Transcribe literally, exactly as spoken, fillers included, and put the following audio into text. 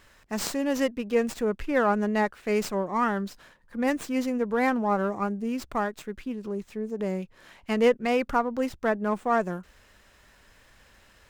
As soon as it begins to appear on the neck, face, or arms, commence using the bran water on these parts repeatedly through the day, and it may probably spread no farther.